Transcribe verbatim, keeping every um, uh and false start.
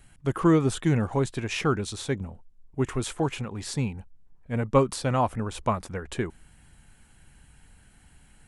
The crew of the schooner hoisted a shirt as a signal, which was fortunately seen, and a boat sent off in response thereto.